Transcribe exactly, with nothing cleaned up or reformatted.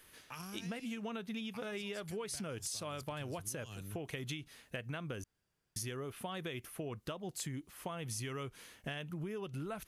I, Maybe you want to leave a, a voice note uh, via WhatsApp one, at four K G. That number is zero five eight four two two five zero, and we would love